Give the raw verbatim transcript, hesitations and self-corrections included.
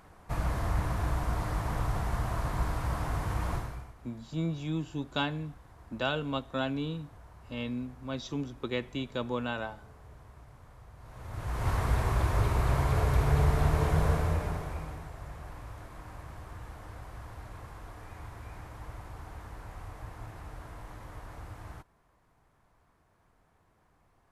Jingisukan, Dal Makhani, and Mushroom Spaghetti Carbonara.